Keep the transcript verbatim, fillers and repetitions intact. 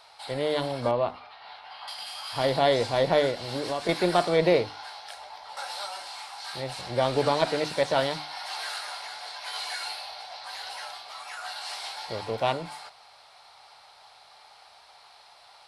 Ini yang bawa hai hai hai hai P T empat W D. Ini ganggu banget ini spesialnya. Tuh, tuh kan.